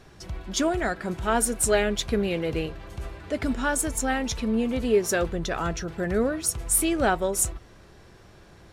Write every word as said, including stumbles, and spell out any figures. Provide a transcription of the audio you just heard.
Join our Composites Lounge community. The Composites Lounge community is open to entrepreneurs, C-levels,